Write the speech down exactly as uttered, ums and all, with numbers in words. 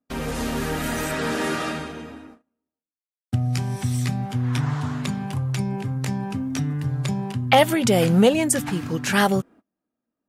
Every day, millions of people travel